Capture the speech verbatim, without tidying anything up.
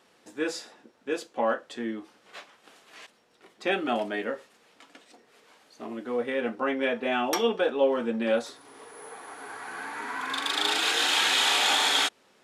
this this part to ten millimeter. So I'm going to go ahead and bring that down a little bit lower than this.